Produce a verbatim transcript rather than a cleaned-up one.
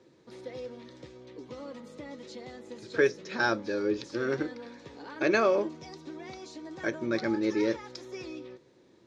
Press tab, Doge. I know. Acting like I'm an idiot.